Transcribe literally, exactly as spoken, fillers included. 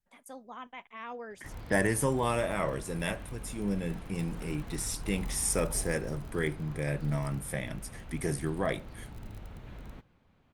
That's a lot of hours. That is a lot of hours, and that puts you in a in a distinct subset of Breaking Bad non-fans because you're right.